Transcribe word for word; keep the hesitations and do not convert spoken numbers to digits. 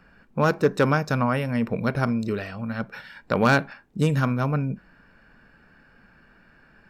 ว่าจะจะมากจะน้อยยังไงผมก็ทำอยู่แล้วนะครับแต่ว่ายิ่งทำแล้วมัน